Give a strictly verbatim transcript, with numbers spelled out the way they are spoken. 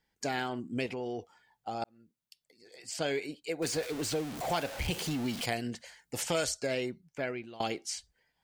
down, middle. Um, so it, it was a, it was a quite a picky weekend. The first day very light.